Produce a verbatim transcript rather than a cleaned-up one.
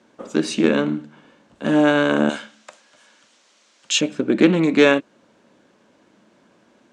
this here in, uh, check the beginning again.